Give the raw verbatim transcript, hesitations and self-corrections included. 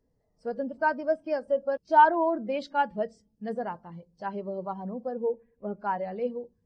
स्वतंत्रता दिवस के अवसर पर चारों ओर देश का ध्वज नजर आता है, चाहे वह वाहनों पर हो, वह कार्यालय हो